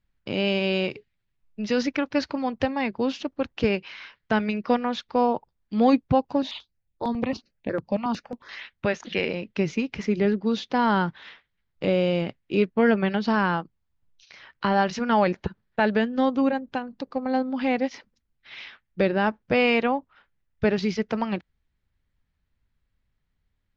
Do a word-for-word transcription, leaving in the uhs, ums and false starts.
Eh, yo sí creo que es como un tema de gusto porque también conozco muy pocos hombres, pero conozco, pues que, que sí, que sí les gusta eh, ir por lo menos a, a darse una vuelta. Tal vez no duran tanto como las mujeres, ¿verdad? Pero, pero sí se toman el